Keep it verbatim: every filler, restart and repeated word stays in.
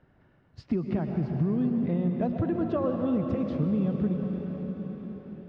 Steel Cactus Brewing, and that's pretty much all it really takes for me. I'm pretty